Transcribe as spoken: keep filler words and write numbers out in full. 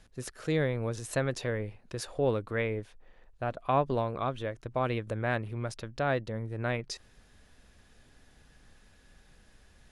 This clearing was a cemetery, this hole a grave, that oblong object the body of the man who must have died during the night.